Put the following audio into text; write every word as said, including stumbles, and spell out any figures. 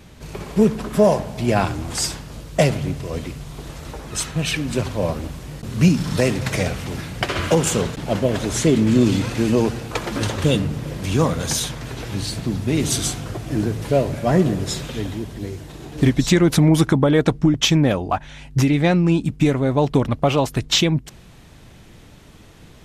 Put four pianos, everybody, especially the horn. Be very careful. Also, about the same music, you know, the ten violas, these two basses, and the twelve violins that you play. Репетируется музыка балета Пульчинелла. Деревянные и первая валторна. Пожалуйста, чем